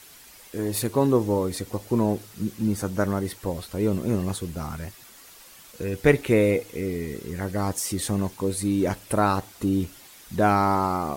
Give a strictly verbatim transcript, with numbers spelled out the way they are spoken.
Eh, secondo voi, se qualcuno m- mi sa dare una risposta, io, no- io non la so dare, eh, perché eh, i ragazzi sono così attratti da